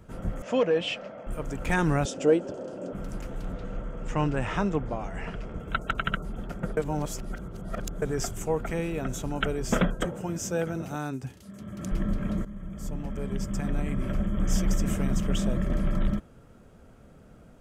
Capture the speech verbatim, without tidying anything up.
footage of the camera straight from the handlebar. We have almost it is four K and some of it is two point seven and some of it is ten eighty, sixty frames per second.